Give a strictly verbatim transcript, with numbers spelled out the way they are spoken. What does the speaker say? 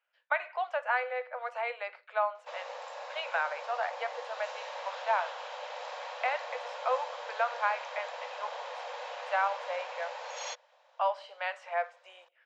Maar die komt uiteindelijk en wordt een hele leuke klant en prima, weet je wel. Je hebt het er met liefde voor gedaan. En het is ook belangrijk en een heel goed vitaal teken als je mensen hebt die